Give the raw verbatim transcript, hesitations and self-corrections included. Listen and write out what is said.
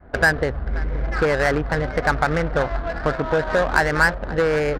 importantes que realizan este campamento, por supuesto, además de,